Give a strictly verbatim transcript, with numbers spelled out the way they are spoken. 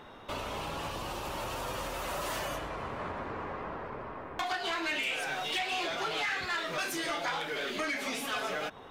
ko ñaanalee keneen ku ñaanal Bassirou Ka bénéfice